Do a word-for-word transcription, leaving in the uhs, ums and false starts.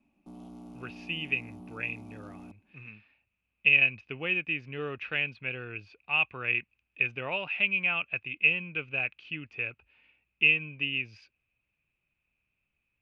receiving brain neuron. Mm-hmm. And the way that these neurotransmitters operate is they're all hanging out at the end of that Q-tip in these